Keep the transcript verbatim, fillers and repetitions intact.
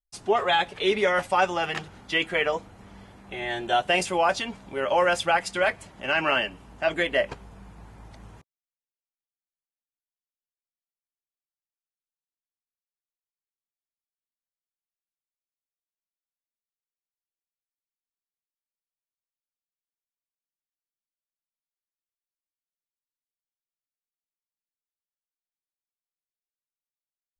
Sport Rack A B R five eleven J Cradle, and uh, thanks for watching. We're O R S Racks Direct, and I'm Ryan. Have a great day.